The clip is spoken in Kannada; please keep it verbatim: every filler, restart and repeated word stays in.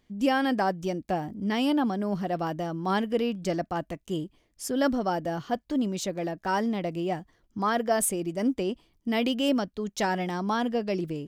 ದ್ಯಾನದಾದ್ಯಂತ ನಯನಮನೋಹರವಾದ ಮಾರ್ಗರೇಟ್ ಜಲಪಾತಕ್ಕೆ ಸುಲಭವಾದ ಹತ್ತು ನಿಮಿಷಗಳ ಕಾಲ್ನಡಗೆಯ ಮಾರ್ಗ ಸೇರಿದಂತೆ ನಡಿಗೆ ಮತ್ತು ಚಾರಣ ಮಾರ್ಗಗಳಿವೆ.